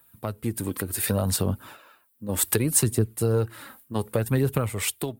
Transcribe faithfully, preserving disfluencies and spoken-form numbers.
подпитывают как-то финансово. Но в тридцать это... Ну, вот поэтому я спрашиваю, что